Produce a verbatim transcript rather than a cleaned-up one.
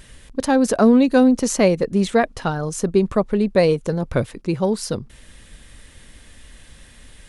But I was only going to say that these reptiles have been properly bathed and are perfectly wholesome.